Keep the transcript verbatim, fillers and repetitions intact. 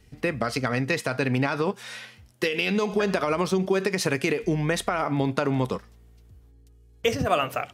básicamente está terminado, teniendo en cuenta que hablamos de un cohete que se requiere un mes para montar un motor. Ese es a balanzar.